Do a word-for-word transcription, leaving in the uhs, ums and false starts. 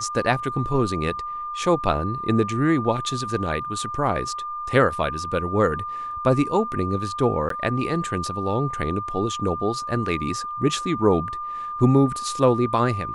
that after composing it, Chopin, in the dreary watches of the night, was surprised, terrified is a better word, by the opening of his door and the entrance of a long train of Polish nobles and ladies, richly robed, who moved slowly by him.